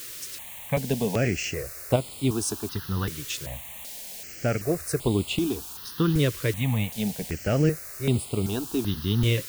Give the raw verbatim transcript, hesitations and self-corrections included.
как добывающая, так и высокотехнологичная. Торговцы получили столь необходимые им капиталы и инструменты ведения